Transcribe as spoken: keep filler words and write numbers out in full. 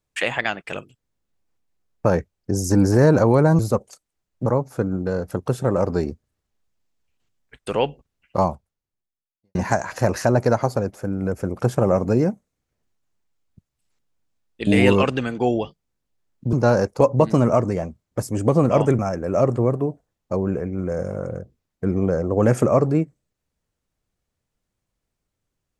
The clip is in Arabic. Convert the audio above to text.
مش اي حاجه عن الكلام ده. طيب الزلزال اولا بالظبط اضطراب في ال- في القشره الارضيه. اضطراب. اه يعني ح- خلخله كده حصلت في ال- في القشره الارضيه. اللي هي وده الارض من جوه. الط- مم. بطن الارض يعني، بس مش بطن الارض اه. المع... الارض برضو، او ال... ال... ال- الغلاف الارضي